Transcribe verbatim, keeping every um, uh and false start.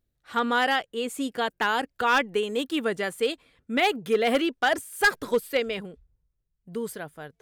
ہمارا اے سی کا تار کاٹ دینے کی وجہ سے میں گلہری پر سخت غصے میں ہوں۔ (دوسرا فرد)